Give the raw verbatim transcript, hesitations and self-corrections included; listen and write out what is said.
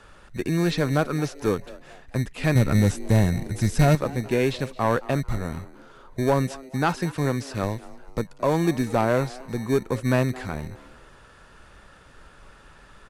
The English have not understood, and cannot understand, the self-abnegation of our Emperor, who wants nothing for himself, but only desires the good of mankind.